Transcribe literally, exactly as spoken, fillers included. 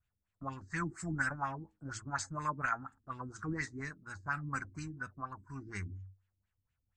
El seu funeral es va celebrar a l'església de Sant Martí de Palafrugell.